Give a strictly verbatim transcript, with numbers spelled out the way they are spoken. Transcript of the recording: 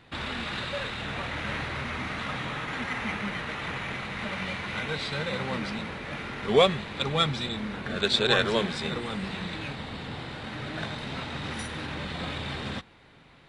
هذا الشارع روامزين. روام؟ روامزين. هذا الشارع روامزين.